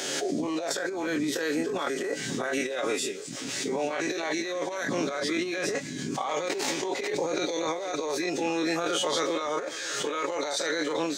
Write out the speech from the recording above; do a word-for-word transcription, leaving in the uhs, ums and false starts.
কোন গাছটাকে বলে বিষয়ে কিন্তু মাটিতে লাগিয়ে দেওয়া হয়েছিল এবং মাটিতে লাগিয়ে দেওয়ার পর এখন গাছ বেরিয়ে গেছে। আর হয়তো দুটো খেয়ে হয়তো তোলা হবে, আর দশ দিন পনেরো দিন হয়তো শশা তোলা হবে। তোলার পর গাছটাকে যখন